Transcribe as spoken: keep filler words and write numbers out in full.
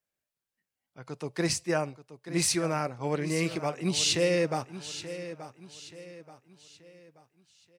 Ako to Kristián, misionár, hovoril, nie chýbal, in šéba, in šéba, in šéba, in šéba, in šéba.